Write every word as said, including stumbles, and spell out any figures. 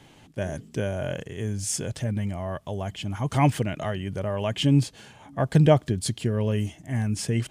that uh, is attending our election. How confident are you that our elections are conducted securely and safely?